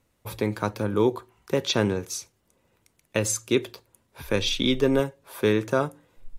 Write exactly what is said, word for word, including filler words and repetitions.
auf den Katalog der Channels. Es gibt verschiedene Filter,